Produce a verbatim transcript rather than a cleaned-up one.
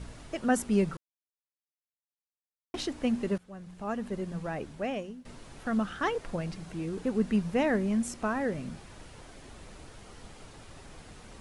It must be a great. I should think that if one thought of it in the right way, from a high point of view, it would be very inspiring.